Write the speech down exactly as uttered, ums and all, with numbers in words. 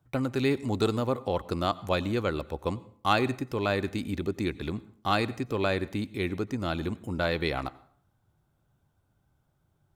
പട്ടണത്തിലെ മുതിർന്നവർ ഓർക്കുന്ന വലിയ വെള്ളപ്പൊക്കം ആയിരത്തി തൊള്ളായിരത്തി ഇരുപത്തിയെട്ടിലും ആയിരത്തി തൊള്ളായിരത്തി എഴുപത്തിനാലിലും ഉണ്ടായവയാണ്.